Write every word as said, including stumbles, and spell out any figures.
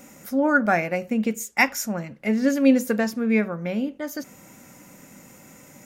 floored by it. I think it's excellent. And it doesn't mean it's the best movie ever made necessarily.